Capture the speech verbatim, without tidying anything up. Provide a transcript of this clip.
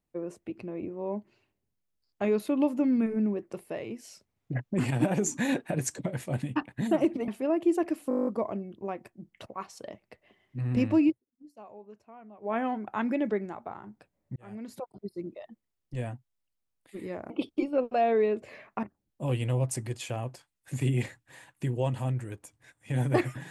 I will speak no evil. I also love the moon with the face. Yeah, that is that is quite funny. I feel like he's like a forgotten like classic. People Mm, used to use that all the time. Like, why aren't I'm gonna bring that back. I'm yeah, gonna stop using it. yeah. But yeah, he's hilarious. I Oh, you know what's a good shout? The the one hundred. You know, the